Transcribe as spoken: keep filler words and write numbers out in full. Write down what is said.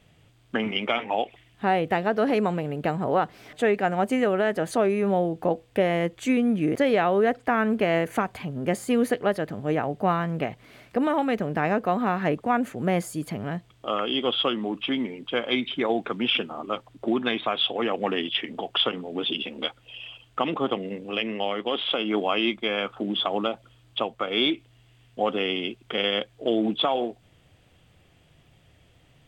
明年更好。係，大家都希望明年更好啊！最近我知道咧，就稅務局嘅專員，即係有一單嘅法庭嘅消息咧，就同佢有關嘅。咁啊，可唔可以同大家講下係關乎咩事情咧？誒，呢個稅務專員即係 A T O Commissioner 咧，管理晒所有我哋全國稅務嘅事情嘅。咁佢同另外嗰四位嘅副手咧，就俾我哋嘅澳洲